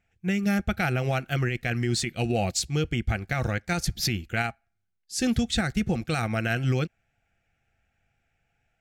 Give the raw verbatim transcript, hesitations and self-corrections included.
ในงานประกาศรางวัล American Music Awards เมื่อปีหนึ่งพันเก้าร้อยเก้าสิบสี่ครับซึ่งทุกฉากที่ผมกล่าวมานั้นล้วน